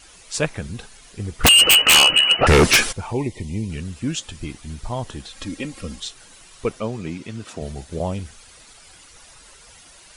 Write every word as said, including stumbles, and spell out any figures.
Second, in the Church, the Holy Communion used to be imparted to infants, but only in the form of wine.